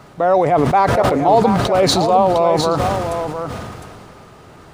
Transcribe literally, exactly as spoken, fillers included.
barrel. We have a backup in multiple places all over.